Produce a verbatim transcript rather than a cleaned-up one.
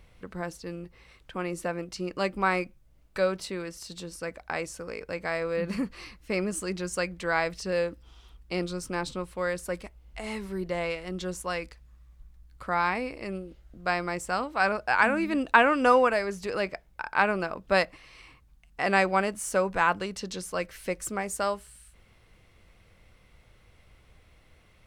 depressed in twenty seventeen. Like, my go-to is to just, like, isolate. Like, I would famously just, like, drive to Angeles National Forest, like, every day and just, like, cry and by myself. I don't I don't even I don't know what I was doing. Like, I don't know. But and I wanted so badly to just, like, fix myself.